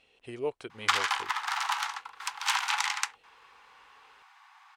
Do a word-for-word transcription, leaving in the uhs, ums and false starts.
He looked at me hopefully.